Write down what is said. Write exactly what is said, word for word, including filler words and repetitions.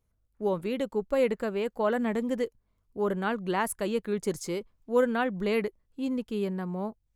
உன் வீடு குப்பை எடுக்கவே கொலை நடுங்குது. ஒரு நாள் கிளாஸ் கைய கிழிச்சிருச்சு, ஒரு நாள் பிளேடு, இன்னிக்கு என்னமோ.